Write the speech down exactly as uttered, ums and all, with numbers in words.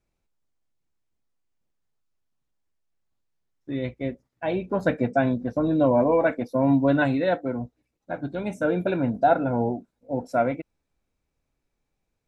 Sí, es que hay cosas que están, que son innovadoras, que son buenas ideas, pero la cuestión es saber implementarlas o, o saber